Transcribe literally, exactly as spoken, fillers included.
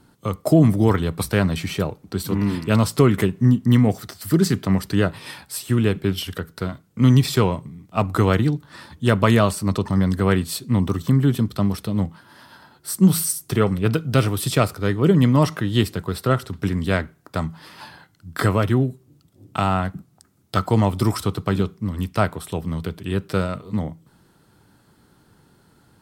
ком в горле я постоянно ощущал. То есть вот mm. я настолько не, не мог вот это выразить, потому что я с Юлей, опять же, как-то, ну, не все обговорил. Я боялся на тот момент говорить, ну, другим людям, потому что, ну, с, ну, стрёмно. Я д- даже вот сейчас, когда я говорю, немножко есть такой страх, что, блин, я там говорю о таком, а вдруг что-то пойдет, ну, не так, условно, вот это. И это, ну...